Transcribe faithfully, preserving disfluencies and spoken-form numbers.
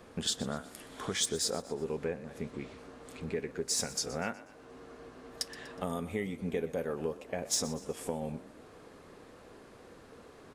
I'm just going to push this up a little bit, and I think we can get a good sense of that. Um, here you can get a better look at some of the foam